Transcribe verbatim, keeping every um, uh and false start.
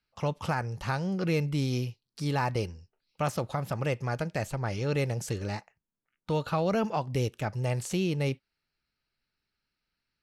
ครบครันทั้งเรียนดีกีฬาเด่นประสบความสำเร็จมาตั้งแต่สมัยเรียนหนังสือและตัวเขาเริ่มออกเดทกับแนนซี่ใน